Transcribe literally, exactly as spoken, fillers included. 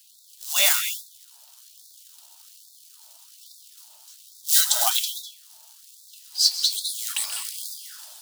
Larry. For what? Seems like you do know.